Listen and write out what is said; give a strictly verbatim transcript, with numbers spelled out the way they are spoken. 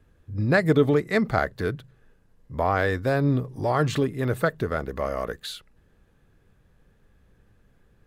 negatively impacted by then largely ineffective antibiotics.